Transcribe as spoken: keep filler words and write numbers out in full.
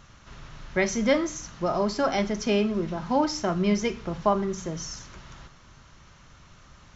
Residents were also entertained with a host of music performances